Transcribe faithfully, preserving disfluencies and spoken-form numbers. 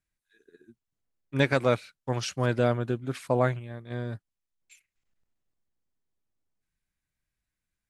ne kadar konuşmaya devam edebilir falan yani. Evet.